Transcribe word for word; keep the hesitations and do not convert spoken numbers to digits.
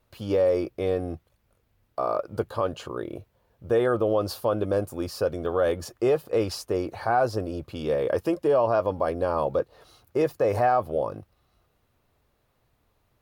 P A in uh, the country. They are the ones fundamentally setting the regs. If a state has an E P A, I think they all have them by now, but if they have one,